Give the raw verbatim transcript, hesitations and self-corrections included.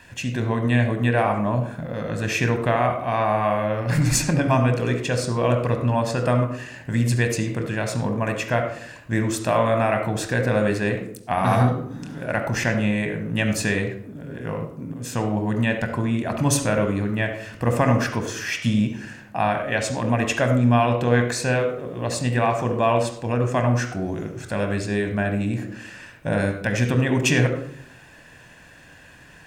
čít hodně, hodně dávno, ze široka a se nemáme tolik času, ale protnulo se tam víc věcí, protože já jsem od malička vyrůstal na rakouské televizi a Aha. Rakušani, Němci jo, jsou hodně takový atmosférový, hodně pro fanouškovští a já jsem od malička vnímal to, jak se vlastně dělá fotbal z pohledu fanoušků v televizi, v médiích, takže to mě určitě